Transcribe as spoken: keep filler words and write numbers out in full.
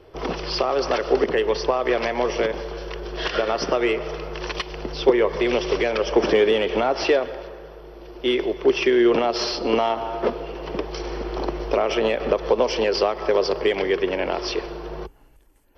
Savezna Republika Jugoslavija ne može da nastavi svoju aktivnost u Generalnoj skupštini Ujedinjenih nacija i upućuju nas na traženje da podnošenje zahteva za prijem Ujedinjene nacije.